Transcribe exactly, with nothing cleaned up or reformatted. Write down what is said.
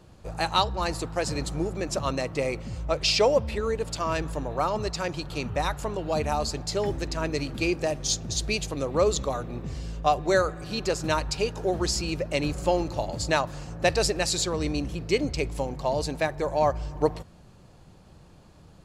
outlines the president's movements on that day, uh, show a period of time from around the time he came back from the White House until the time that he gave that speech from the Rose Garden, uh, where he does not take or receive any phone calls. Now, that doesn't necessarily mean he didn't take phone calls. In fact, there are reports